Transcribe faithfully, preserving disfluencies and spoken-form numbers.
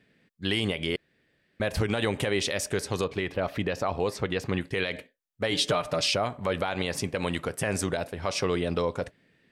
lényegét, mert hogy nagyon kevés eszköz hozott létre a Fidesz ahhoz, hogy ezt mondjuk tényleg be is tartassa, vagy bármilyen szinten mondjuk a cenzúrát, vagy hasonló ilyen dolgokat